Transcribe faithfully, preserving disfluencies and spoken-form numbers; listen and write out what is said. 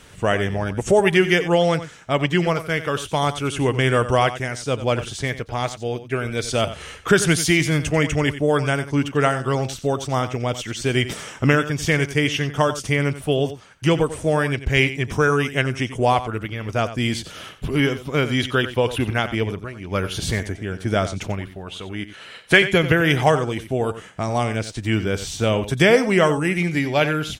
Friday morning. Before we do get rolling, uh, we do want to thank our sponsors who have made our broadcast of Letters to Santa possible during this uh, Christmas season in twenty twenty-four, and that includes Gridiron Grill and Sports Lounge in Webster City, American Sanitation, Carts Tan and Fold, Gilbert Flooring and Paint, and Prairie Energy Cooperative. Again, without these uh, these great folks, we would not be able to bring you Letters to Santa here in two thousand twenty-four. So we thank them very heartily for allowing us to do this. So today we are reading the letters